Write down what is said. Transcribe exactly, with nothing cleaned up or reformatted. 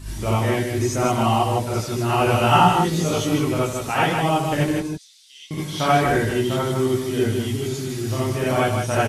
Blaugelb ist dann auch das Finale danach. Nicht das Spiel um Platz drei kämpfen gegen Schalke. Gegen Schalke null vier. Die müssen die Saison sehr weit Zeit